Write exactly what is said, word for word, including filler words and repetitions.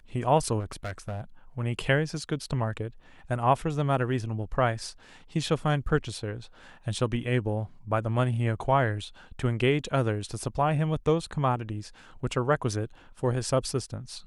He also expects that, when he carries his goods to market and offers them at a reasonable price, he shall find purchasers, and shall be able, by the money he acquires, to engage others to supply him with those commodities which are requisite for his subsistence.